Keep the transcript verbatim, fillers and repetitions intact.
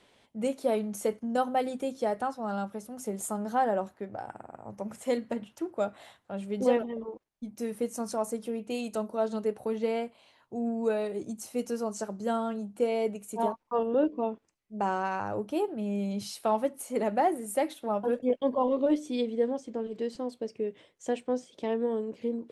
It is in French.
Dès qu'il y a une cette normalité qui est atteinte, on a l'impression que c'est le saint graal alors que, bah, en tant que tel, pas du tout, quoi. Enfin, je veux dire, Ouais, vraiment. il te fait te sentir en sécurité, il t'encourage dans tes projets ou heu, il te fait te sentir bien, il t'aide et cetera. Encore heureux, quoi. Bah, OK, mais ch enfin, en fait, c'est la base et c'est ça que je trouve un Ah, peu c'est encore heureux si évidemment c'est dans les deux sens parce que ça je pense c'est carrément un green